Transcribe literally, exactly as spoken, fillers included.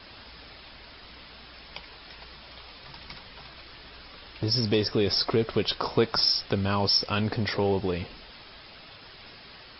This is basically a script which clicks the mouse uncontrollably.